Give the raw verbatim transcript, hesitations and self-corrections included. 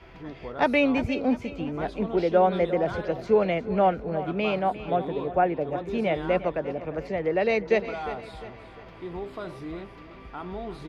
A Brindisi un sit-in in cui le donne dell'associazione Non Una di Meno, molte delle quali ragazzine all'epoca dell'approvazione della legge,